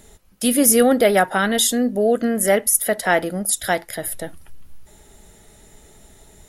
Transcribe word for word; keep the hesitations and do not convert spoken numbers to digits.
Division der japanischen Boden-Selbstverteidigungsstreitkräfte.